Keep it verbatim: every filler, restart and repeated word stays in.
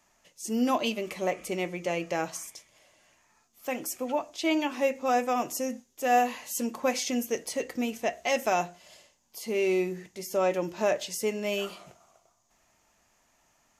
It's not even collecting everyday dust. Thanks for watching. I hope I've answered uh, some questions that took me forever to decide on purchasing the